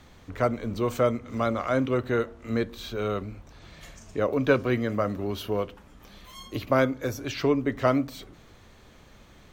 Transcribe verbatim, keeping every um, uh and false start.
Ich kann insofern meine Eindrücke mit äh, ja, unterbringen in meinem Grußwort. Ich meine, es ist schon bekannt,